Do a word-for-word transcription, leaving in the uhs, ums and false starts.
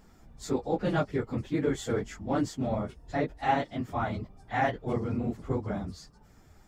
So open up your computer search once more, type add and find add or remove programs.